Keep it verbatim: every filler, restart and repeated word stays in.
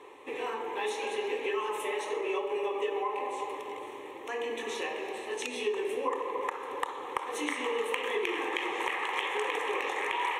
Nice, easy. You know how fast they'll be opening up their markets? Like in two seconds. That's easier than Ford. That's easier than Ford, maybe not.